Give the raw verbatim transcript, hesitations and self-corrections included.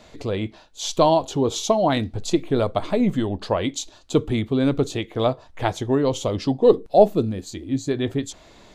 start to assign particular behavioural traits to people in a particular category or social group. Often this is that if it's